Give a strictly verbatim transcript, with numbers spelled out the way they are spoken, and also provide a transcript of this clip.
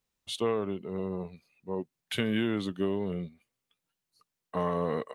started uh, about ten years ago, and uh,